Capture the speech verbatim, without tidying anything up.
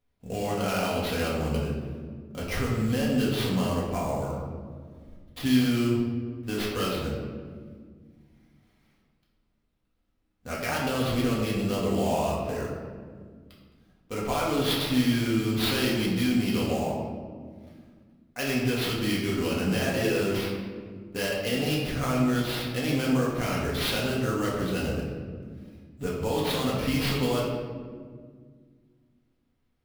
or the Alex A Unlimited, a tremendous amount of power to this president. Now, God knows we don't need another law out there. But if I was to say we do need a law, I think this would be a good one, and that is that any Congress, any member of Congress, Senate or representative, that votes on a piece of